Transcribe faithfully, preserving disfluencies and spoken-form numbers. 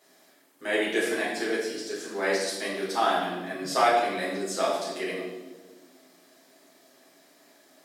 maybe different activities, different ways to spend your time, and, and cycling lends itself to getting